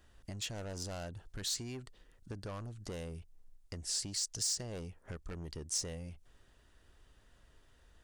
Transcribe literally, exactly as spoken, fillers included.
And Shahrazad perceived the dawn of day and ceased to say her permitted say.